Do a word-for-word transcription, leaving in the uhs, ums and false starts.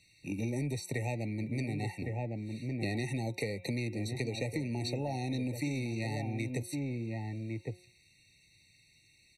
الاندستري هذا من مننا احنا هذا من مننا يعني احنا اوكي كوميديانز وكذا وشايفين ما شاء الله يعني انه في يعني تف يعني تف